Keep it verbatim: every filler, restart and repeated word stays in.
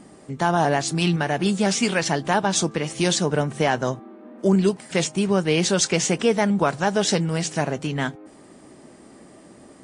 Cantaba a las mil maravillas y resaltaba su precioso bronceado. Un look festivo de esos que se quedan guardados en nuestra retina.